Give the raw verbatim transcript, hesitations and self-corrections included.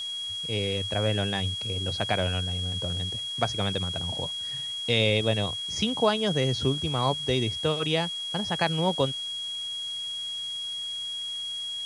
eh, a través del online, que lo sacaron online eventualmente. Básicamente mataron el juego. Eh, bueno, cinco años desde su última update de historia, van a sacar nuevo contenido